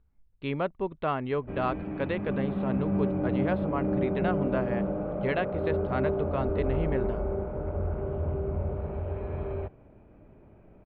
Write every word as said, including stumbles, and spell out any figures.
ਕੀਮਤ ਭੁਗਤਾਨਯੋਗ ਡਾਕ ਕਦੇ ਕਦਾਈਂ ਸਾਨੂੰ ਕੁਝ ਅਜਿਹਾ ਸਮਾਨ ਖਰੀਦਣਾ ਹੁੰਦਾ ਹੈ ਜਿਹੜਾ ਕਿਸੇ ਸਥਾਨਕ ਦੁਕਾਨ ਤੇ ਨਹੀਂ ਮਿਲਦਾ।